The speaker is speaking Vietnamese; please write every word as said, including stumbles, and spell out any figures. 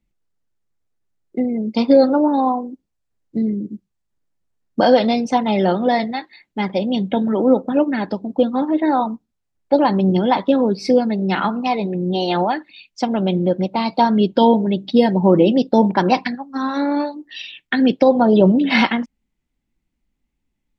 Ừ, thấy thương đúng không? Ừ. Bởi vậy nên sau này lớn lên á, mà thấy miền Trung lũ lụt á, lúc nào tôi cũng khuyên hết hết đó không? Tức là mình nhớ lại cái hồi xưa mình nhỏ, gia đình mình nghèo á, xong rồi mình được người ta cho mì tôm này kia, mà hồi đấy mì tôm cảm giác ăn không ngon, ăn mì tôm mà giống như là ăn